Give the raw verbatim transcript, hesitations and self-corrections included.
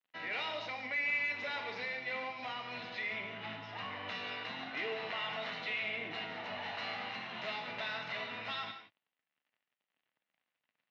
It also means I was in your mama's jeans. Your mama's jeans. Talk about your mama.